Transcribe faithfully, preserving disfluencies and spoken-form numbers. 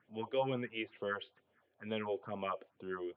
we'll go in the east first, and then we'll come up through